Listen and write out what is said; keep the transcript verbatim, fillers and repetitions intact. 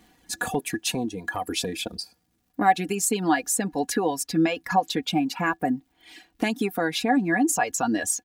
It's culture-changing conversations. Roger, these seem like simple tools to make culture change happen. Thank you for sharing your insights on this.